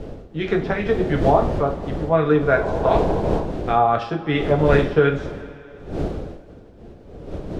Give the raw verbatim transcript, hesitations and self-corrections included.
You can change it if you want, but if you want to leave that stock, uh, should be emulation